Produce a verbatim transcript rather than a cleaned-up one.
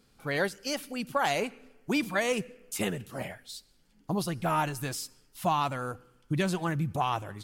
prayers. If we pray, we pray timid prayers. Almost like God is this father who doesn't want to be bothered.